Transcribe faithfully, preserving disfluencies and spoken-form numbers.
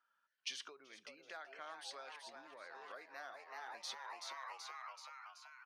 Just go to Indeed dot com slash Blue Wire right now and support.